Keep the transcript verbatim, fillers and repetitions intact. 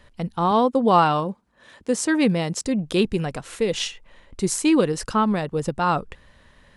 And all the while, the surveyman stood gaping like a fish to see what his comrade was about.